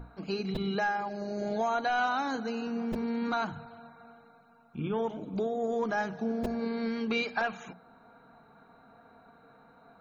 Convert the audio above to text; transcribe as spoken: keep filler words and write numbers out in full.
إلا ولا ذمة يرضونكم بأفواههم